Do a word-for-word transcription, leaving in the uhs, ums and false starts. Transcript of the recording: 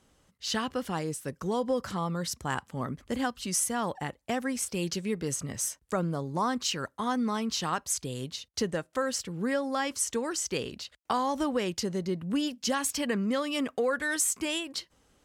Shopify is the global commerce platform that helps you sell at every stage of your business. From the launch your online shop stage to the first real-life store stage, all the way to the did we just hit a million orders stage.